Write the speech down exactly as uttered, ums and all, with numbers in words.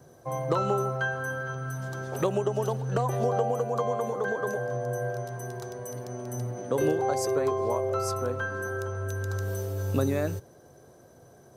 Domu. Domu domu domu domu domu domu domu domu domu domu. Domu I spray what spray. Manuel.